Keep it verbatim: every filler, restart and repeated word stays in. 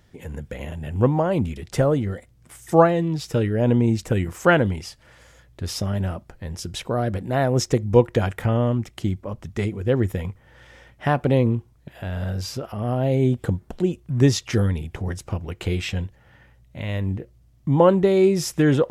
in the band and remind you to tell your friends, tell your enemies, tell your frenemies to sign up and subscribe at nihilistic book dot com to keep up to date with everything happening as I complete this journey towards publication. And Mondays, there's